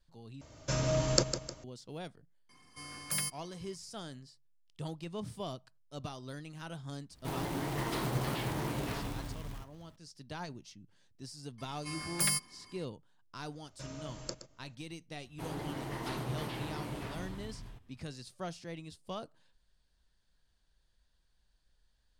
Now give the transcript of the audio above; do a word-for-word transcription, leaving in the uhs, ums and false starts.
he whatsoever. All of his sons don't give a fuck about learning how to hunt. About I told him, I don't want this to die with you. This is a valuable skill. I want to know. I get it that you don't want to like help me out and learn this because it's frustrating as fuck.